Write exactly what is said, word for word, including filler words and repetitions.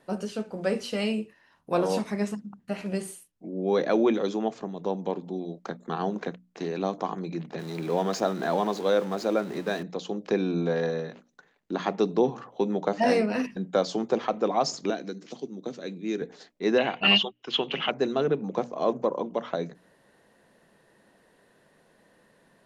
لا تشرب كوباية شاي ولا تشرب اه. حاجة ساقعة تحبس. واول عزومه في رمضان برضو كانت معاهم، كانت لها طعم جدا. اللي هو مثلا وانا صغير مثلا، ايه ده انت صمت ال- لحد الظهر خد مكافأة، ايوه. انت صمت لحد العصر لا ده انت تاخد مكافأة كبيرة، ايه ده انا أيوة. صمت صمت لحد المغرب مكافأة اكبر، اكبر حاجة.